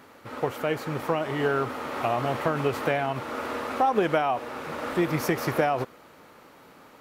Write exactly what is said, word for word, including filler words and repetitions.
Of course, facing the front here, uh, I'm going to turn this down probably about fifty, sixty thousand.